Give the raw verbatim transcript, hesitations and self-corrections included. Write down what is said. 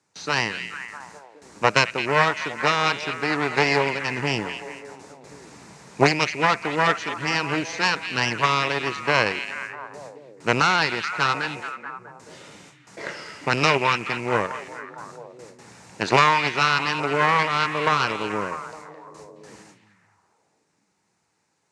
saying, but that the works of God should be revealed in him. We must work the works of him who sent me while it is day. The night is coming when no one can work. As long as I'm in the world, I'm the light of the world.